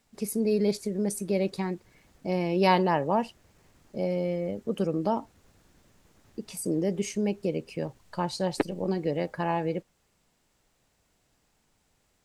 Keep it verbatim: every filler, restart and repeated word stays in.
kesin de iyileştirilmesi gereken e, yerler var. E, bu durumda ikisini de düşünmek gerekiyor. Karşılaştırıp ona göre karar verip